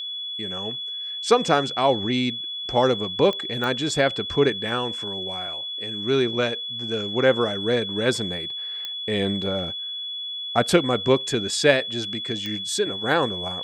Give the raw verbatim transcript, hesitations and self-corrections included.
You know, sometimes I'll read part of a book and I just have to put it down for a while and really let the whatever I read resonate. And uh, I took my book to the set just because you're sitting around a lot